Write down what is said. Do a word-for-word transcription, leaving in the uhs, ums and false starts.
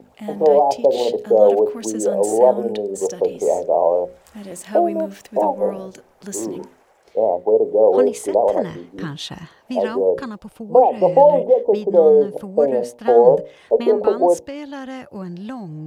and I teach a lot of courses on sound studies. That is how we move through the world listening. Har ni sett henne kanske? Vid Raukarna på Fårö eller vid någon Fåröstrand med en bandspelare och en lång